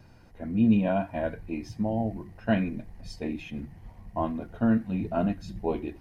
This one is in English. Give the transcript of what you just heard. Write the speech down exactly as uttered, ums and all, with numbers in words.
Kamenia had a small train station on the currently unexploited